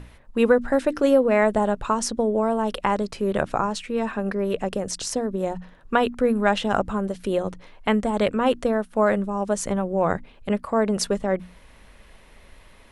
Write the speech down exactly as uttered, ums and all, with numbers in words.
We were perfectly aware that a possible warlike attitude of Austria-Hungary against Serbia might bring Russia upon the field, and that it might therefore involve us in a war, in accordance with our